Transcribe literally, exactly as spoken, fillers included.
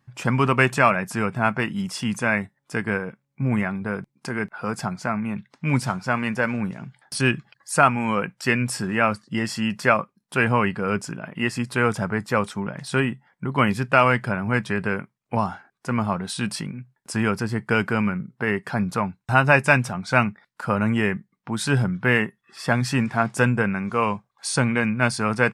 全部都被叫来，只有他被遗弃在这个牧羊的这个禾场上面，牧场上面在牧羊。是撒母耳坚持要耶西叫最后一个儿子来，耶西最后才被叫出来。所以如果你是大卫，可能会觉得哇，这么好的事情只有这些哥哥们被看中，他在战场上可能也不是很被相信他真的能够胜任那时候在